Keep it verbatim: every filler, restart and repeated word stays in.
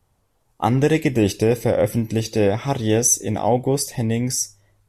Andere Gedichte veröffentlichte Harries in August Hennings